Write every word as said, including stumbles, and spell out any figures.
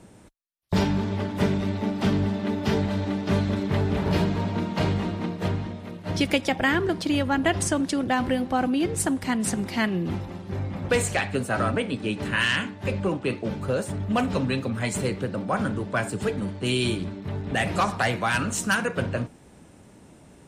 ជាកិច្ចចាប់ផ្ដើមលោកជ្រាវវណ្ណរិទ្ធសូមជូនដើមរឿងព័ត៌មានសំខាន់សំខាន់បេសកជនសារ៉ាមេកនិយាយថាកិច្ចព្រមព្រៀងអ៊ុងឃើសមិនគម្រាមកំហែងស្ថិរភាពតំបន់ឥណ្ឌូប៉ាស៊ីហ្វិកនោះទេដែលកោះតៃវ៉ាន់ស្នើរឹតបន្តឹង